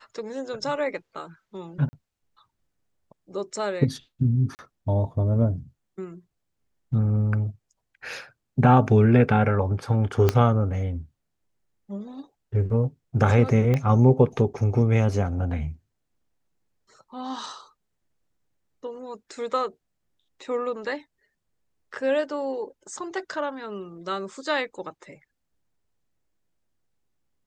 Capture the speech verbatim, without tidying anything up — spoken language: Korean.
정신 좀 차려야겠다. 응. 너 차례. 그치. 음, 어, 그러면은, 응. 음, 나 몰래 나를 엄청 조사하는 애. 어? 그리고 나에 사, 대해 아무것도 궁금해하지 않는 애. 아, 너무 둘 다 별론데? 그래도 선택하라면 난 후자일 것 같아.